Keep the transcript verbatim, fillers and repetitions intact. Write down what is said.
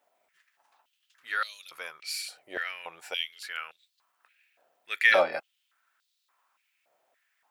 your own events, your own things, you know. Look at... Oh, yeah.